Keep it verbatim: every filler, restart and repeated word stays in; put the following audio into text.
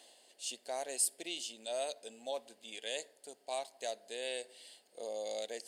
și care sprijină în mod direct partea de uh, rețea